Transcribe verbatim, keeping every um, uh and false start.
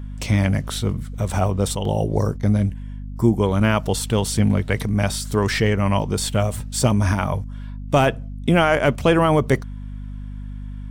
mechanics of, of how this will all work. And then Google and Apple still seem like they can mess, throw shade on all this stuff somehow. But, you know, I, I played around with Bitcoin.